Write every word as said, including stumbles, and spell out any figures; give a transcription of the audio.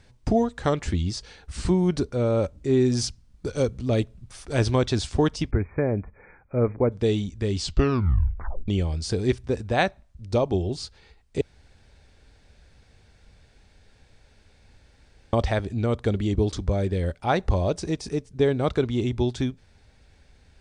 Poor countries, food uh, is uh, like f- as much as forty percent of what they, they spend money on. So if th- that doubles, it not have not going to be able to buy their iPods. It's it's they're not going to be able to